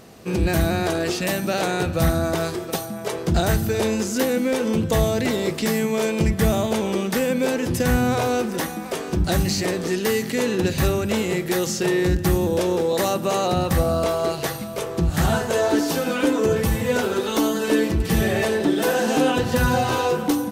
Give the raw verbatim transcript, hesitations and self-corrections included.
لا شبابا أفز من طريقي والقلب مرتاب، أنشد لكل حوني قصيد وربابه. هذا شعوري الغالي